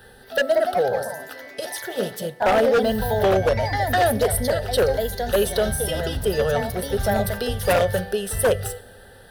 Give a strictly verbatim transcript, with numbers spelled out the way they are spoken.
The menopause. It's created by women for women, and it's natural, based on C B D oil with vitamin B twelve and B six.